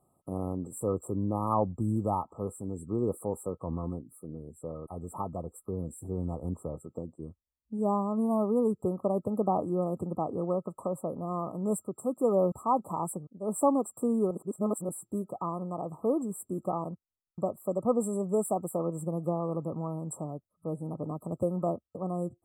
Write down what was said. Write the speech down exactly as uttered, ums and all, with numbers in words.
And so to now be that person is really a full circle moment for me. So I just had that experience hearing that intro. So thank you. Yeah, I mean, I really think when I think about you and I think about your work, of course, right now, in this particular podcast, there's so much to you and there's so much to speak on and that I've heard you speak on. But for the purposes of this episode, we're just going to go a little bit more into like breaking up and that kind of thing. But when I